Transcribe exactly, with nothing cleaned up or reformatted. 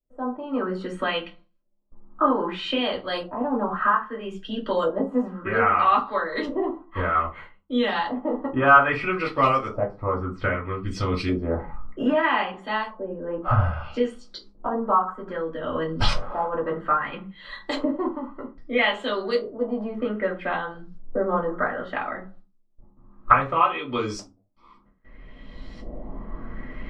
something, it was just like, oh shit, like, I don't know half of these people, and this is really yeah. awkward. yeah. Yeah. yeah, they should have just brought out the text toys instead. It would be so much easier. Yeah, exactly. Like, just unbox a dildo, and that would have been fine. yeah, so what, what did you think of um, Ramona's bridal shower? I thought it was